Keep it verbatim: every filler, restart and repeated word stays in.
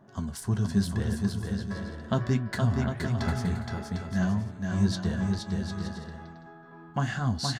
On the foot of his bed, his bed, a big car, a big Tuffy, Tuffy. Now, now he is dead, he is dead, dead. My house, my